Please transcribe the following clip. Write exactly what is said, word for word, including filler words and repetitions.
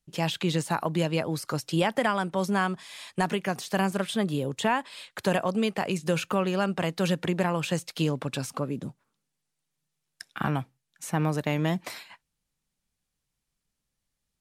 ťažký, že sa objavia úzkosti. Ja teda len poznám napríklad štrnásťročné dievča, ktoré odmieta ísť do školy len preto, že pribralo šesť kíl počas covidu. Áno, samozrejme.